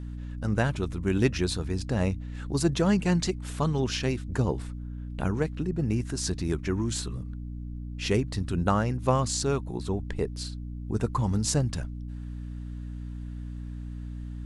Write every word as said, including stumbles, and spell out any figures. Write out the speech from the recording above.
and that of the religious of his day was a gigantic funnel-shaped gulf directly beneath the city of Jerusalem, shaped into nine vast circles or pits with a common center.